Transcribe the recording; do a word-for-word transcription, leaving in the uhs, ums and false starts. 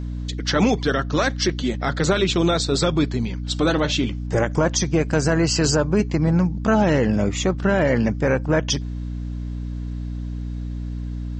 Чаму перакладчыкі аказаліся ў нас забытымі, спадар Васіль? Перакладчыкі аказаліся забытымі, ну правильно, все правильно, перакладчык